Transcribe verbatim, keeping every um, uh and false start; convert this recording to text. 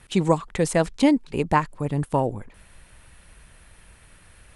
She rocked herself gently backward and forward.